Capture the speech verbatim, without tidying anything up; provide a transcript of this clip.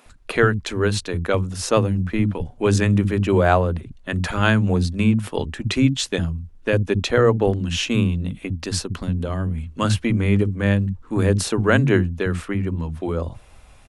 characteristic of the Southern people was individuality, and time was needful to teach them that the terrible machine, a disciplined army, must be made of men who had surrendered their freedom of will.